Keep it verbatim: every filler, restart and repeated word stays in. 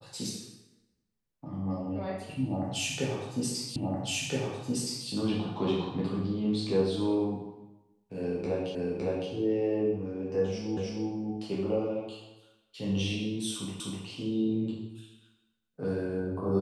Artiste. Un Ouais. un super artiste, un super artiste. Sinon j'écoute quoi? J'écoute Maître Gims, Gazo, heu, Black, heu, Black M, heu, Dadju, K-Black, Kenji, Soul Soul King, heu, quoi